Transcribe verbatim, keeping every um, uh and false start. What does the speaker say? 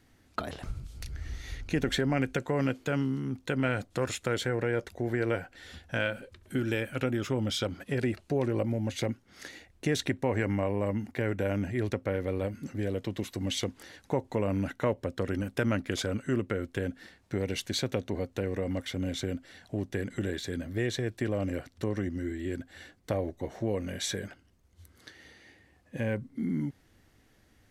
asiakkaille. Kiitoksia. Mainittakoon, että tämä torstai-seura jatkuu vielä Yle Radio Suomessa eri puolilla. Muun muassa Keski-Pohjanmaalla käydään iltapäivällä vielä tutustumassa Kokkolan kauppatorin tämän kesän ylpeyteen pyörästi sata tuhatta euroa maksaneeseen uuteen yleiseen V C-tilaan ja torimyyjien taukohuoneeseen.